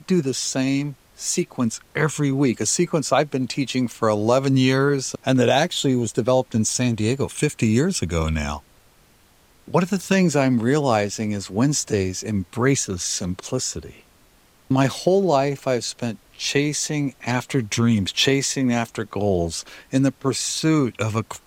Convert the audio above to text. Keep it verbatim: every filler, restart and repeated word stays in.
do the same sequence every week, a sequence I've been teaching for eleven years and that actually was developed in San Diego fifty years ago now. One of the things I'm realizing is Wednesdays embraces simplicity. My whole life I've spent chasing after dreams, chasing after goals, in the pursuit of a